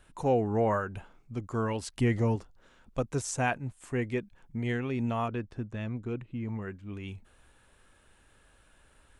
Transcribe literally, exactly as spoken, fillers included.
Cole roared. The girls giggled, but the satin frigate merely nodded to them good-humoredly.